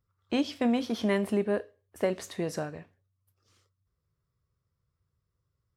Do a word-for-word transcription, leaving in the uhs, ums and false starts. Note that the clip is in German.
Ich für mich, ich nenne es lieber Selbstfürsorge.